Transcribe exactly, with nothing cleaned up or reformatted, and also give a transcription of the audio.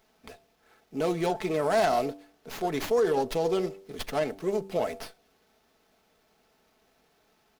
No yoking around. The forty-four-year-old told him he was trying to prove a point.